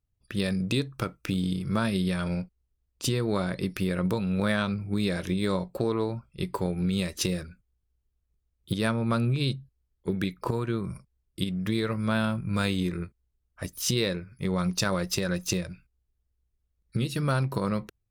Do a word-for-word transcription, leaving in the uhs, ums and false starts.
pien dit pa pii ma iyamo tye wa i pyera abongwen wi aryo kulu i kom mia acel. Yamo mangic obikodo i dwiro ma mail acel i wang cawa acel acel. Ngico man kono